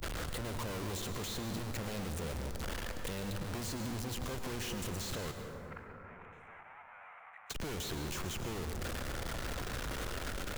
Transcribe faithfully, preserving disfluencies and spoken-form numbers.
Colonel Carr was to proceed in command of them, and busied with his preparation for the start. Conspiracy which was born.